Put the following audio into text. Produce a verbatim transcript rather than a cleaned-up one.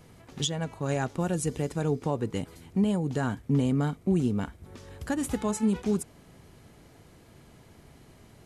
Žena koja poraze pretvara u pobede, ne u da, nema, u ima. Kada ste poslednji put